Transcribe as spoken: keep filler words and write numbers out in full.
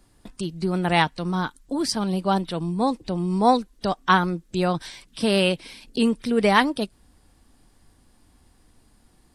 di un reato, ma usa un linguaggio molto molto ampio che include anche